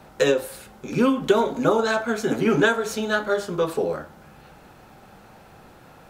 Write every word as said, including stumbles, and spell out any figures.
If you don't know that person, if you've never seen that person before,